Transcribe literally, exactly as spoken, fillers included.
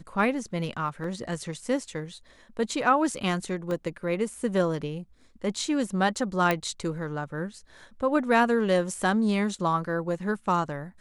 quite as many offers as her sisters, but she always answered with the greatest civility that she was much obliged to her lovers, but would rather live some years longer with her father